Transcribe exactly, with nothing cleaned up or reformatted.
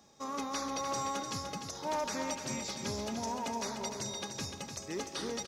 হবে কি সময় দেখে